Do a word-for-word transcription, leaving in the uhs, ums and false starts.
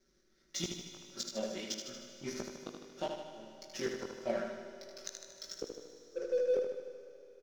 You talk to your partner.